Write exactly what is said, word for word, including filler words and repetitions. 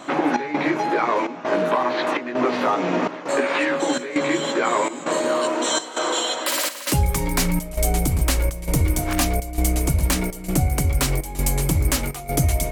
who laid him down and basked him in the sun, the few who laid him down.